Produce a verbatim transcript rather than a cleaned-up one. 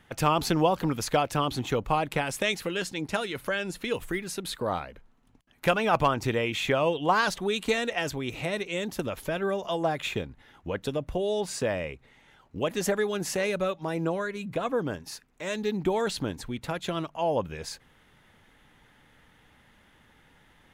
Thompson, welcome to the Scott Thompson Show podcast. Thanks for listening. Tell your friends. Feel free to subscribe. Coming up on today's show, last weekend as we head into the federal election, what do the polls say? What does everyone say about minority governments and endorsements? We touch on all of this